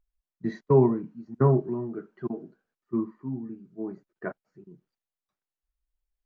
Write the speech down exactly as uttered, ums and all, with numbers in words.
The story is no longer told through fully voiced cutscenes.